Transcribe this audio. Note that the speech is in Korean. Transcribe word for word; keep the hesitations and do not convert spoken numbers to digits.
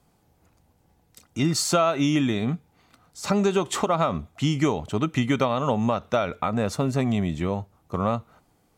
일사이일 님, 상대적 초라함, 비교. 저도 비교당하는 엄마, 딸, 아내, 선생님이죠. 그러나